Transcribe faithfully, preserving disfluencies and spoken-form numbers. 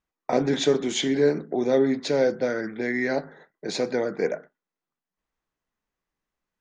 Handik sortu ziren udabitza eta gaindegia esate batera.